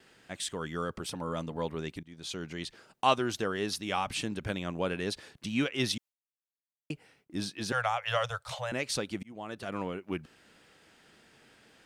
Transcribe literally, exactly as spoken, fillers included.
Mexico or Europe or somewhere around the world where they can do the surgeries. Others, there is the option depending on what it is. Do you is is is there an are there clinics like if you wanted to, I don't know what it would